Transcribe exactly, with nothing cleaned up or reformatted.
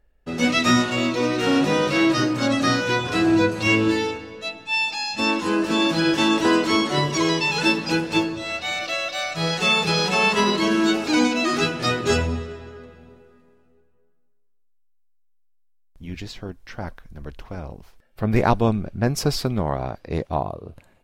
You just heard track number twelve from the album Mensa Sonora et al.,